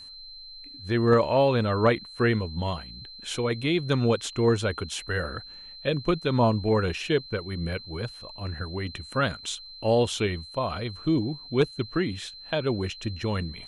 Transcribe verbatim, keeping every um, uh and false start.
They were all in a right frame of mind, so I gave them what stores I could spare and put them on board a ship that we met with on her way to France, all save five who, with the priest, had a wish to join me.